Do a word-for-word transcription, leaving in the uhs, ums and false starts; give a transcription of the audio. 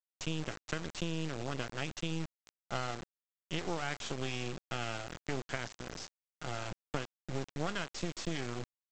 one point seventeen or one point nineteen, um, it will actually uh, go past this. Uh, but with one point twenty-two,